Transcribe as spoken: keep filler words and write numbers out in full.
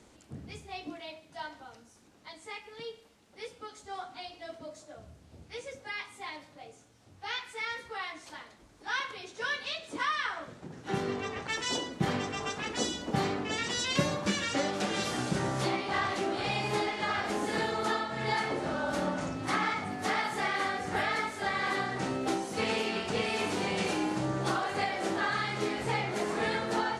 This neighborhood ain't for dum-bums. And secondly, this bookstore ain't no bookstore. This is Bat Sam's place. Bat Sam's Grand Slam. Liveliest joint in town!